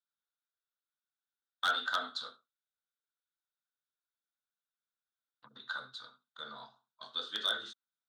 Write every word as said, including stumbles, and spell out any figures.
Alicante. Alicante, genau. Ach, das wird eigentlich